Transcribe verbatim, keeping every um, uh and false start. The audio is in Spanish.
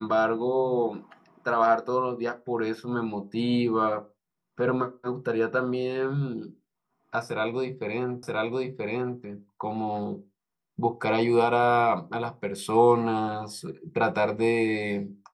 embargo, trabajar todos los días por eso me motiva, pero me me gustaría también hacer algo diferente, hacer algo diferente, como buscar ayudar a, a las personas, tratar de